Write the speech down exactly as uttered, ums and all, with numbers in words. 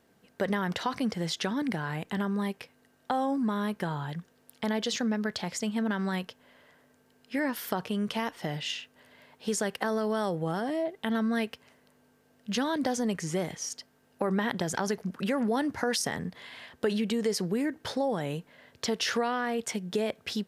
But now I'm talking to this John guy and I'm like, oh my God. And I just remember texting him and I'm like, you're a fucking catfish. He's like, LOL, what? And I'm like, John doesn't exist. Or Matt does. I was like, you're one person, but you do this weird ploy to try to get people